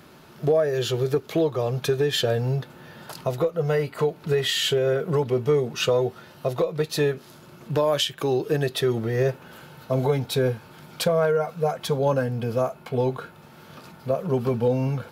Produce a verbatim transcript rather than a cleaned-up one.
wires with a plug on to this end, I've got to make up this uh, rubber boot. So I've got a bit of bicycle inner tube here. I'm going to tie wrap that to one end of that plug, that rubber bung,